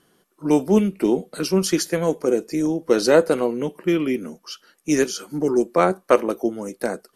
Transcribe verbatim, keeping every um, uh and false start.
L'Ubuntu és un sistema operatiu basat en el nucli Linux i desenvolupat per la comunitat.